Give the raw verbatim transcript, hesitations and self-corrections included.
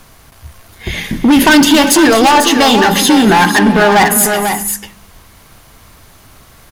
We find here too a large vein of humour and burlesque.